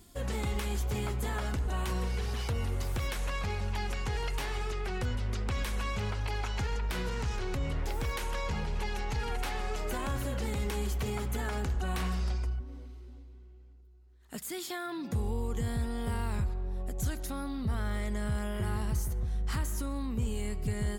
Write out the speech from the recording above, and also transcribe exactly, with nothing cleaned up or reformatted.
Bin ich dir dankbar. Dafür bin ich dir dankbar. Als ich am Boden lag, erdrückt von meiner Last, hast du mir gezeigt,